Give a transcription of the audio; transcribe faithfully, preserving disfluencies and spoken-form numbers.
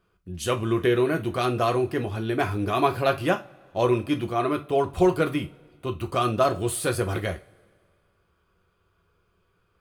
جب لٹیروں نے دکانداروں کے محلے میں ہنگامہ کھڑا کیا اور ان کی دکانوں میں توڑ پھوڑ کر دی تو دکاندار غصے سے بھر گئے۔